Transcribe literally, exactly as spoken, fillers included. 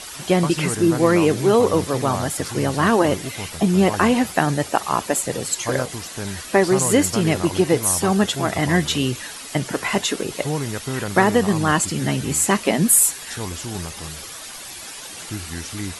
Again, because we worry it will overwhelm us if we allow it, and yet I have found that the opposite is true. By resisting it, we give it so much more energy and perpetuate it. Rather than lasting ninety seconds,